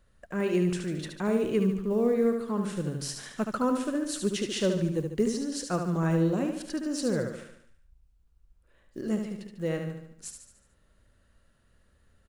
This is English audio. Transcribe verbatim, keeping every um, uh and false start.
I entreat, I implore your confidence, a confidence which it shall be the business of my life to deserve. Let it then